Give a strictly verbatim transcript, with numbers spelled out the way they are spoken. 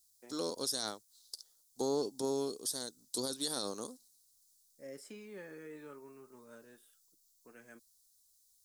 O sea, vos, vos, o sea, tú has viajado, ¿no? Eh, sí, he ido a algunos lugares, por ejemplo.